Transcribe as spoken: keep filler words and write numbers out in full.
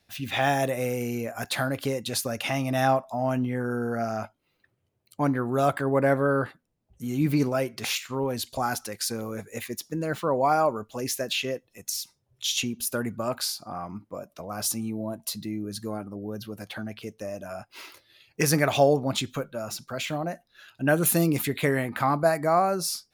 if you've had a, a tourniquet just like hanging out on your, uh, on your ruck or whatever, the U V light destroys plastic. So if, if it's been there for a while, replace that shit. It's, it's cheap. It's thirty bucks. Um, but the last thing you want to do is go out of the woods with a tourniquet that, uh, isn't going to hold once you put uh, some pressure on it. Another thing, if you're carrying combat gauze,